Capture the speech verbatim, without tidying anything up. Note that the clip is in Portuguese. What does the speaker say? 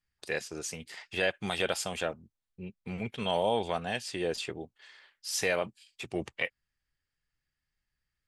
dessas assim, já é pra uma geração já mu- muito nova, né? Se é tipo, se ela, tipo, é,